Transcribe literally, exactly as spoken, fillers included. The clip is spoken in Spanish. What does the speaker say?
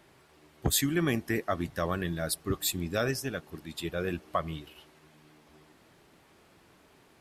Posiblemente habitaban en las proximidades de la cordillera del Pamir.